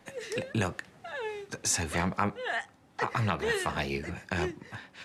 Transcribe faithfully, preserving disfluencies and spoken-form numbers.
Look, Sophie, I'm, I'm, I'm not going to fire you. Uh,